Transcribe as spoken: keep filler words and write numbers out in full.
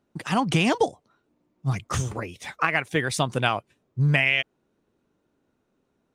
I don't gamble. I'm like, great. I got to figure something out. Man.